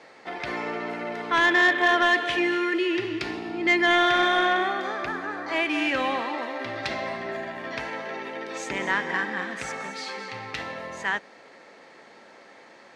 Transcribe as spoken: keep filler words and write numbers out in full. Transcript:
あなたは急に寝返りを背中が少しさ